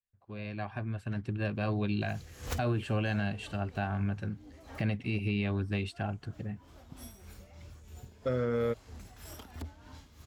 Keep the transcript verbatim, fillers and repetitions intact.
ولو حابب مثلا تبدأ بأول أول شغلانة اشتغلتها عامة، كانت إيه هي وإزاي اشتغلت وكده؟ أه